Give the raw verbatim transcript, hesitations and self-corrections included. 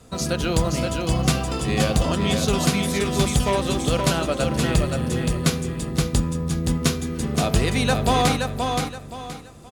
stagioni, stagioni e ad ogni solstizio il tuo sposo tornava da te. Avevi la porta